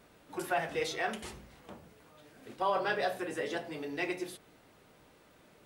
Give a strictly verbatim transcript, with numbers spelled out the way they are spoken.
كل فاهم ليش ام؟ الباور ما بيأثر اذا اجتني من نيجاتيف